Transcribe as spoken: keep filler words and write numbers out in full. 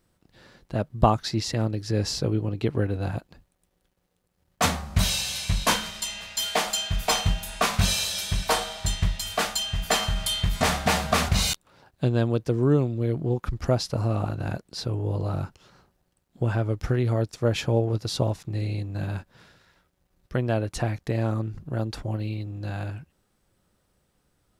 that boxy sound exists, so we want to get rid of that. And then with the room, we, we'll compress the hell out of that. So we'll uh, we'll have a pretty hard threshold with a softening, and uh, bring that attack down around twenty, and uh,